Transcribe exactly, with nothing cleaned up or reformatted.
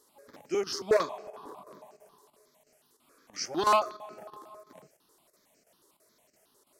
de joie. Joie